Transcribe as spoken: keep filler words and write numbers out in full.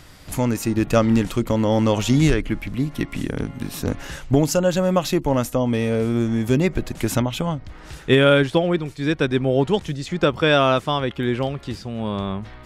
Fois, on essaye de terminer le truc en, en orgie avec le public et puis euh, ça... bon, ça n'a jamais marché pour l'instant, mais euh, venez, peut-être que ça marchera. Et euh, justement, oui, donc tu disais, tu as des bons retours, tu discutes après à la fin avec les gens qui sont. Euh...